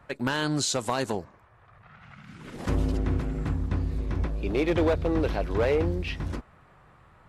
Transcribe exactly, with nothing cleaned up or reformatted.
man's survival. He needed a weapon that had range,